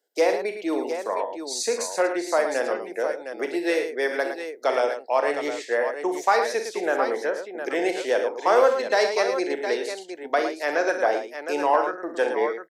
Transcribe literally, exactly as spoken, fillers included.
can be tuned from six thirty-five nanometer, which is a wavelength color orangish red, to five sixty nanometer greenish yellow. However, the dye can be replaced by another dye in order to generate